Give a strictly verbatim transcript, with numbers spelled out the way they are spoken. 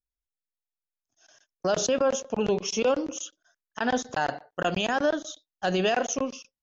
Les seves produccions han estat premiades a diversos